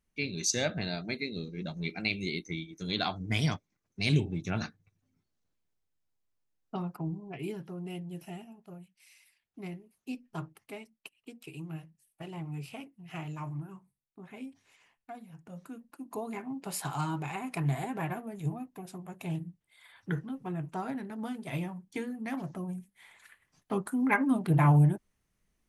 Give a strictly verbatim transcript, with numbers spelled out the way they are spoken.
cái người sếp hay là mấy cái người đồng nghiệp anh em như vậy thì tôi nghĩ là ông né không, né luôn đi cho nó lạnh. Tôi cũng nghĩ là tôi nên như thế, tôi nên ít tập cái cái chuyện mà phải làm người khác hài lòng nữa không. Tôi thấy đó giờ tôi cứ cứ cố gắng, tôi sợ bả càng để bà đó bà dữ quá, tôi xong bà càng được nước mà làm tới nên nó mới vậy không. Chứ nếu mà tôi tôi cứng rắn hơn từ đầu rồi đó